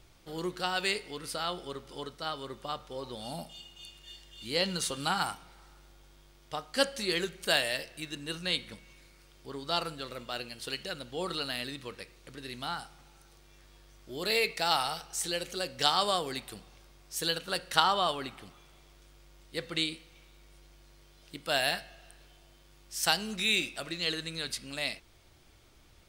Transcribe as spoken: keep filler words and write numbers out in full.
ஒரு காவே ஒரு சா ஒரு ஒரு தா ஒரு பா போதும். ஏன்னு சொன்னால் பக்கத்து எழுத்தை இது நிர்ணயிக்கும். ஒரு உதாரணம் சொல்கிறேன் பாருங்கன்னு சொல்லிட்டு அந்த போர்டில் நான் எழுதி போட்டேன். எப்படி தெரியுமா? ஒரே கா சில இடத்துல காவா ஒலிக்கும், சில இடத்துல காவா ஒலிக்கும். எப்படி? இப்போ சங்கு அப்படின்னு எழுதுனீங்கன்னு வச்சுக்கோங்களேன்,